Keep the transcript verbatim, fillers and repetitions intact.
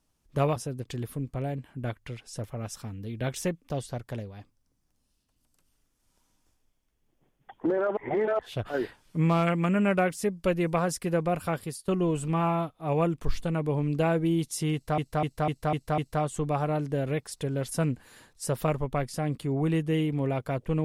دا وخت د ټلیفون په لاین ډاکټر سرفراز خان دی. ډاکټر صاحب تاسو سره کله وای مننه ډاکټر صاحب په دې بحث کې د برخه اخیستلو زما اول پوښتنه به هم دا وی چې تاسو بهرحال د ریکس ټیلرسن سفر په پاکستان کې ولیدئ، ملاقاتونه